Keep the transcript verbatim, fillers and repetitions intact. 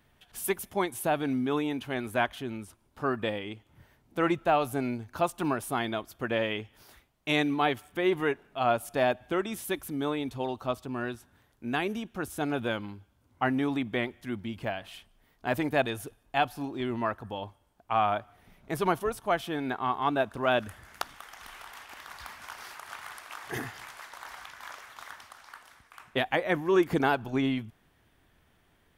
six point seven million transactions per day, thirty thousand customer signups per day, and my favorite uh, stat, thirty-six million total customers, ninety percent of them are newly banked through Bcash. I think that is absolutely remarkable. Uh, and so my first question uh, on that thread, yeah, I, I really could not believe